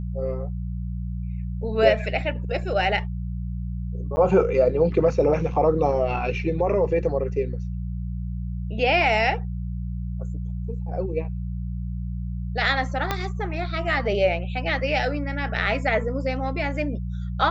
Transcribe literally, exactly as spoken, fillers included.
آه. وفي يعني الاخر بتوافق ولا لا؟ بوافق، يعني ممكن مثلا لو احنا خرجنا عشرين مرة وافقت مرتين مثلا. ياه. بس مش حاسسها قوي يعني. لا انا الصراحه حاسه ان هي حاجه عاديه، يعني حاجه عاديه قوي ان انا ابقى عايزه اعزمه زي ما هو بيعزمني. اه